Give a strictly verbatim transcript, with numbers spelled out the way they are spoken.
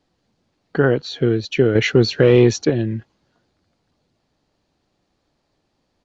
Gertz, who is Jewish, was raised in